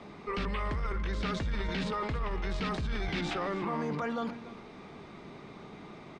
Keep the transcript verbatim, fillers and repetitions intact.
Volverme a ver, quizás sí, quizás no, quizás sí, quizás no. Mami, perdón.